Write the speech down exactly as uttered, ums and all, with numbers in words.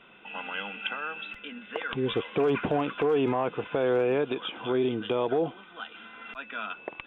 On my own terms, in their Here's a three point three microfarad. It's reading double. Like a